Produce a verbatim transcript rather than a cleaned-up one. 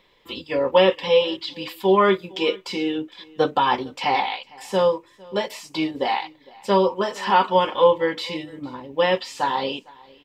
your web page before you get to the body tag. So let's do that. So let's hop on over to my website,